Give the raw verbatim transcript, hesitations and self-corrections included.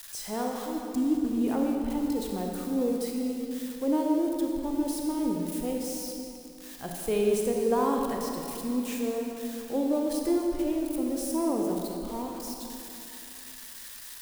Tell how deeply I repented my cruelty when I looked upon her smiling face, a face that laughed at the future, although still pale from the sorrows of the past.